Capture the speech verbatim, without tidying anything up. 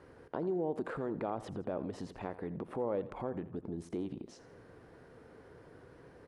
I knew all the current gossip about Missus Packard before I had parted with Miss Davies.